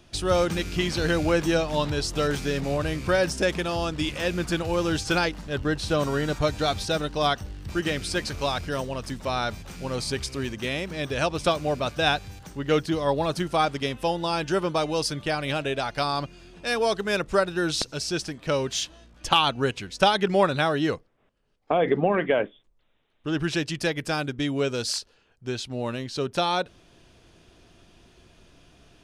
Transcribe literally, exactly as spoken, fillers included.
Road, Nick Keyser here with you on this Thursday morning. Preds taking on the Edmonton Oilers tonight at Bridgestone Arena. Puck drop seven o'clock, pregame six o'clock here on one oh two point five, one oh six point three The Game. And to help us talk more about that, we go to our one oh two point five The Game phone line, driven by Wilson County Hyundai dot com. And welcome in a Predators assistant coach, Todd Richards. Todd, good morning. How are you? Hi, good morning, guys. Really appreciate you taking time to be with us this morning. So, Todd,